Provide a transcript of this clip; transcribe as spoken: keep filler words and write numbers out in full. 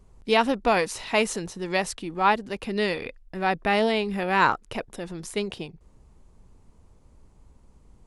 The other boats hastened to the rescue right at the canoe, and by bailing her out kept her from sinking.